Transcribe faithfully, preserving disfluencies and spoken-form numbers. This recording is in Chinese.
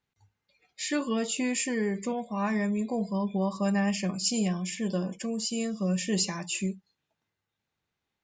湿河区是中华人民共和国河南省信阳市的中心和市辖区。